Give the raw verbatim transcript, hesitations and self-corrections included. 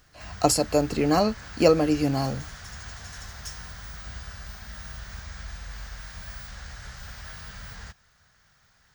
el septentrional i el meridional.